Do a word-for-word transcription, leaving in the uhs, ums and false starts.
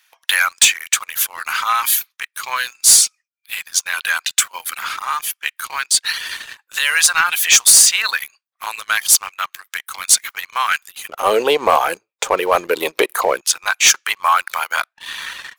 down to twenty-four and a half Bitcoins. It is now down to twelve and a half Bitcoins. There is an artificial ceiling on the maximum number of Bitcoins that can be mined. You can only mine twenty-one million Bitcoins, and that should be mined by about